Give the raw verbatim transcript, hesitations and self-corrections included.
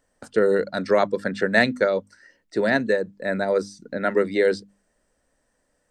after Andropov and Chernenko to end it, and that was a number of years